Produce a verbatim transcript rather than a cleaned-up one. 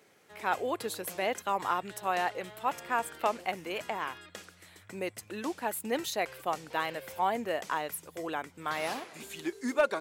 Chaotisches Weltraumabenteuer im Podcast vom N D R. Mit Lukas Nimschek von Deine Freunde als Roland Meier. Wie viele Übergangs